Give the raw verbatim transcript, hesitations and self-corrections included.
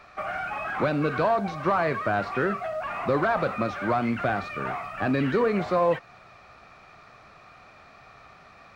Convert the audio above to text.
When the dogs drive faster, the rabbit must run faster, and in doing so,